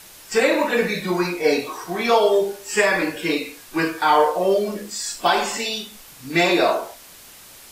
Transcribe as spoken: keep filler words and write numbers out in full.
Today we're going to be doing a Creole salmon cake with our own spicy mayo.